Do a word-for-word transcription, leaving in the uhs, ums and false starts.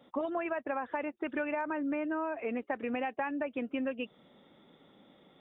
cómo iba a trabajar este programa, al menos en esta primera tanda, que entiendo que